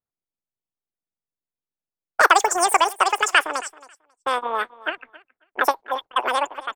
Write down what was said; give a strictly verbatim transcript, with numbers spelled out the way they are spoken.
Talvez com dinheiro sobrando, talvez fosse mais fácil, realmente. É, mas é, mas é muito mais fácil.